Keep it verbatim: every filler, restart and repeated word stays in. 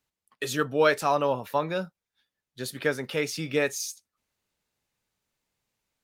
is your boy Talanoa Hufanga, just because in case he gets